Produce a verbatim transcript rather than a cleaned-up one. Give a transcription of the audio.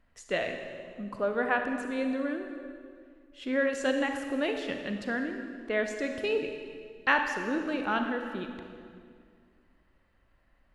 Next day, when Clover happened to be in the room, she heard a sudden exclamation, and turning, there stood Katy, absolutely on her feet.